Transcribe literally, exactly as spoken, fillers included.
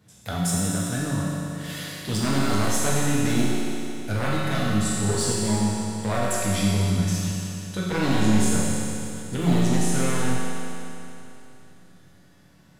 Tam sa nedá trénovať. To znamená, nastavili by radikálnym spôsobom plavecký život v meste. To je prvý nezmysel. Druhý nezmysel,